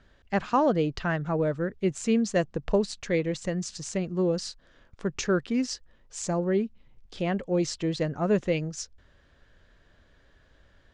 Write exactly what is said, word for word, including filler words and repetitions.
At holiday time, however, it seems that the post trader sends to Saint Louis for turkeys, celery, canned oysters, and other things.